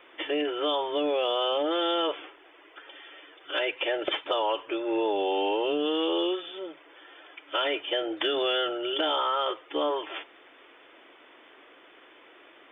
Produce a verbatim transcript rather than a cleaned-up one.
She's on the roof. I can start wars. I can do a lot of